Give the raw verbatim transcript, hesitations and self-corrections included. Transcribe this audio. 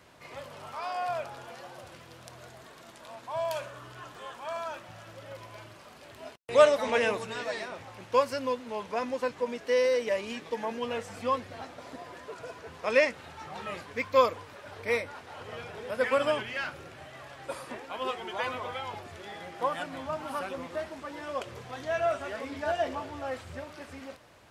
De acuerdo, compañeros. Entonces nos, nos vamos al comité y ahí tomamos la decisión. ¿Vale? Víctor, ¿qué? ¿Estás de acuerdo? Vamos al comité, no volvemos. Entonces nos vamos al comité, compañeros. Compañeros, al comité tomamos la decisión que sigue.